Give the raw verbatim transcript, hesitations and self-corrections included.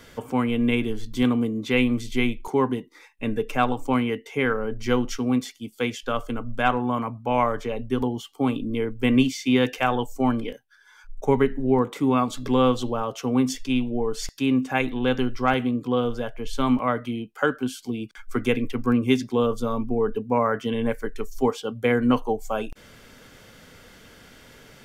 California natives, gentleman James J. Corbett and the California Terror, Joe Chowinski, faced off in a battle on a barge at Delos Point near Benicia, California. Corbett wore two-ounce gloves while Chowinski wore skin-tight leather driving gloves after some argued purposely forgetting to bring his gloves on board the barge in an effort to force a bare-knuckle fight.